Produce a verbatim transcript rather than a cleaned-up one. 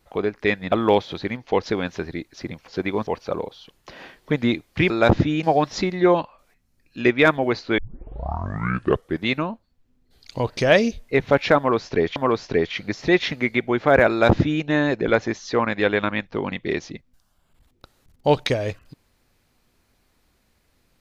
del tendine all'osso si rinforza e si, si rinforza, di rinforza l'osso. Quindi prima alla fine consiglio, leviamo questo pedino, ok, e facciamo lo stretching. Facciamo lo stretching stretching che puoi fare alla fine della sessione di allenamento con i pesi. Ok.